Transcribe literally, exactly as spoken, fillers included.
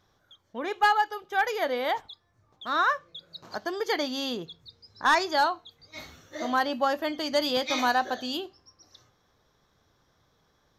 उड़ी बाबा तुम चढ़ गए रे। हाँ तुम भी चढ़ेगी, आ ही जाओ। तुम्हारी बॉयफ्रेंड तो इधर ही है, तुम्हारा पति।